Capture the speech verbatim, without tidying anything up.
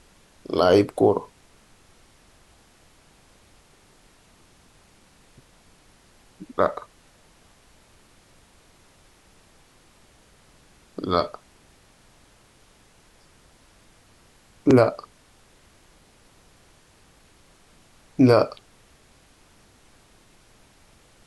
لعيب كورة. لا. لا. لا. لا.